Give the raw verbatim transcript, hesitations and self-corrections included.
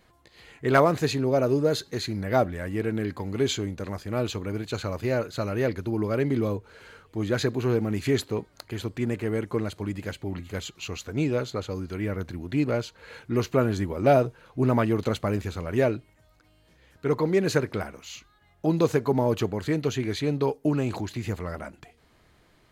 El avance, sin lugar a dudas, es innegable. Ayer en el Congreso Internacional sobre Brecha Salarial que tuvo lugar en Bilbao, pues ya se puso de manifiesto que esto tiene que ver con las políticas públicas sostenidas, las auditorías retributivas, los planes de igualdad, una mayor transparencia salarial. Pero conviene ser claros, un doce coma ocho por ciento sigue siendo una injusticia flagrante.